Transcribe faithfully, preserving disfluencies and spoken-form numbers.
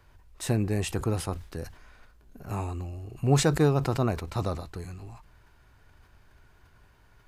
宣伝してくださって、あの申し訳が立たないとただだというのは